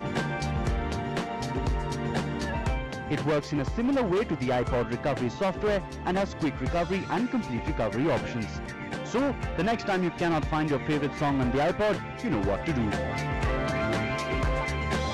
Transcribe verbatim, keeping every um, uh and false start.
It works in a similar way to the iPod recovery software and has quick recovery and complete recovery options. So, the next time you cannot find your favorite song on the iPod, you know what to do.